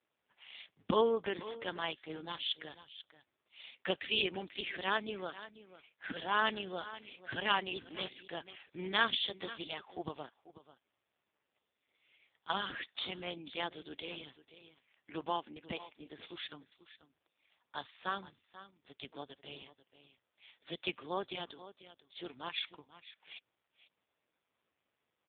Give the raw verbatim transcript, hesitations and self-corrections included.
Българска майка юнашка, какви е момци хранила, хранила, храни и днеска нашата земя хубава. Ах, че мен дядо додея, любовни песни да слушам, а сам за тегло да пея. За тегло, дядо, сюрмашко,